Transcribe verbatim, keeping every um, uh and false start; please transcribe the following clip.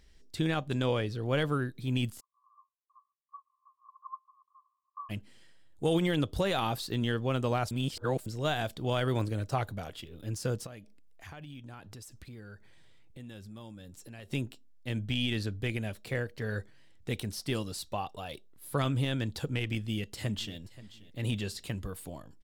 tune out the noise or whatever he needs. Well, when you're in the playoffs and you're one of the last me girlfriends left, well, everyone's going to talk about you. And so it's like, how do you not disappear in those moments? And I think Embiid is a big enough character that can steal the spotlight from him and t- maybe the attention, attention, and he just can perform.